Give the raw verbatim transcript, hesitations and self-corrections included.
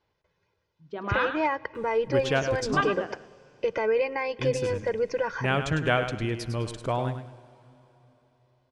Zaideak bahitu egin zuen gero, eta bere nahikerien zerbitzura jarri. Now turned out to be its most galling